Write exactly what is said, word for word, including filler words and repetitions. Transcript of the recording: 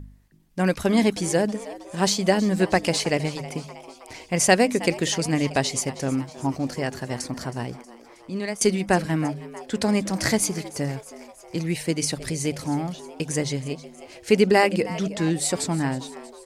Dans le premier épisode, Rachida ne veut pas cacher la vérité. Elle savait que quelque chose n'allait pas chez cet homme, rencontré à travers son travail. Il ne la séduit pas vraiment, tout en étant très séducteur. Il lui fait des surprises étranges, exagérées, fait des blagues douteuses sur son âge.